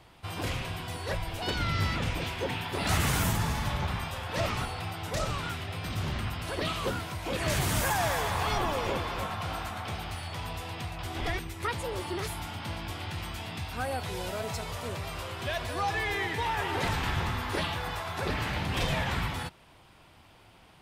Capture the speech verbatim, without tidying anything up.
早くやられちゃって。Get ready! Fight!